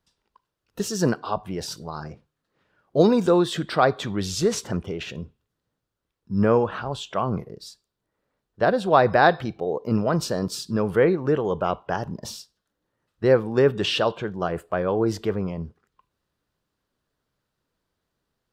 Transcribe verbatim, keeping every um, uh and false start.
This is an obvious lie. Only those who try to resist temptation know how strong it is. That is why bad people, in one sense, know very little about badness. They have lived a sheltered life by always giving in.